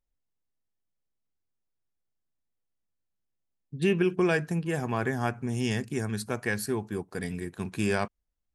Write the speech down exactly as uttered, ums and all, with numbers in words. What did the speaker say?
जी बिल्कुल, I think ये हमारे हाथ में ही है कि हम इसका कैसे उपयोग करेंगे, क्योंकि आप